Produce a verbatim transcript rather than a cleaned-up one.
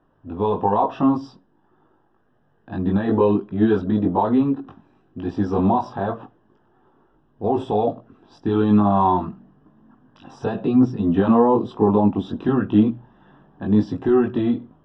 developer options, and enable U S B debugging. This is a must-have. Also, still in uh, settings in general, scroll down to security, and in security